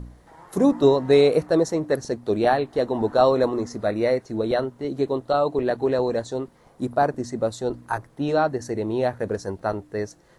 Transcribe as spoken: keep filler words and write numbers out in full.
Fruto de esta mesa intersectorial que ha convocado la Municipalidad de Chiguayante y que ha contado con la colaboración y participación activa de seremías representantes